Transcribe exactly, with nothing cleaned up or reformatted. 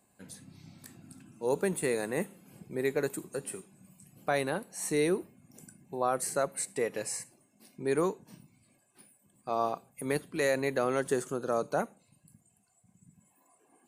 Open చేయగానే మీరు ఇక్కడ చూడొచ్చు పైన సేవ్ వాట్సాప్ స్టేటస్. మీరు ఎంఎక్స్ ప్లేయర్ని డౌన్లోడ్ చేసుకున్న తర్వాత